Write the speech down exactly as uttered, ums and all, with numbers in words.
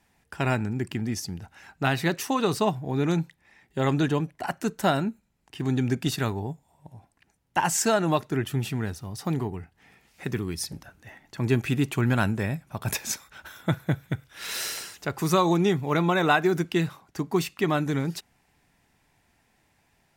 가라앉는 느낌도 있습니다. 날씨가 추워져서 오늘은 여러분들 좀 따뜻한 기분 좀 느끼시라고 따스한 음악들을 중심으로 해서 선곡을 해드리고 있습니다. 네, 정재현 피디 졸면 안 돼, 바깥에서. 자, 구사오오님 오랜만에 라디오 듣게, 듣고 싶게 만드는